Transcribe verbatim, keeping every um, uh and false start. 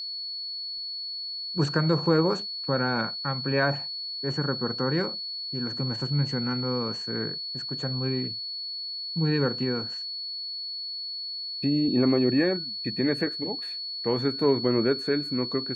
buscando juegos para ampliar ese repertorio y los que me estás mencionando se escuchan muy, muy divertidos. Sí, y la mayoría, si tienes Xbox, todos estos, bueno, Dead Cells no creo que